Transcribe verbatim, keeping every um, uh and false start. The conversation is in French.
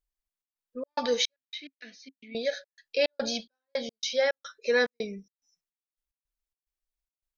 Loin de chercher à séduire, Élodie parlait d'une fièvre qu'elle avait eue.